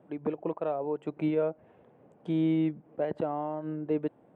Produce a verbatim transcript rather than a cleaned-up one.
बिल्कुल ख़राब हो चुकी है कि पहचान दे